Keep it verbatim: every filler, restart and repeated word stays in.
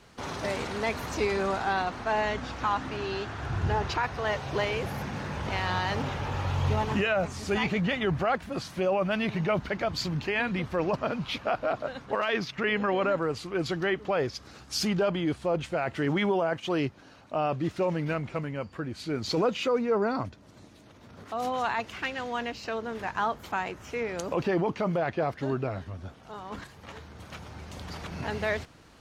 Right next to a fudge, coffee, no chocolate place, and you want to yes, so you can get your breakfast fill, and then you can go pick up some candy for lunch or ice cream or whatever. It's, it's a great place. C W Fudge Factory. We will actually uh, be filming them coming up pretty soon. So let's show you around. Oh, I kind of want to show them the outside too. Okay, we'll come back after we're done with it. Oh, and there's